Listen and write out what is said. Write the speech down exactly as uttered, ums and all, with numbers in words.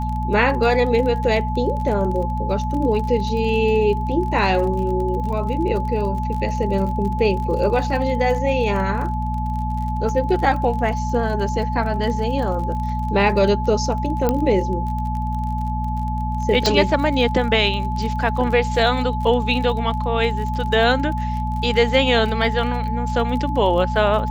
Mas agora mesmo eu tô é pintando. Eu gosto muito de pintar. É um hobby meu que eu fui percebendo com o tempo. Eu gostava de desenhar. Não sei porque eu tava conversando, assim, eu ficava desenhando. Mas agora eu tô só pintando mesmo. Você eu também... tinha essa mania também, de ficar conversando, ouvindo alguma coisa, estudando e desenhando. Mas eu não, não sou muito boa, só...